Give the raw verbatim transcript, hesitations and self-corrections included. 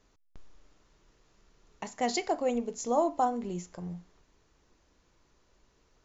а скажи какое нибудь слово по английскому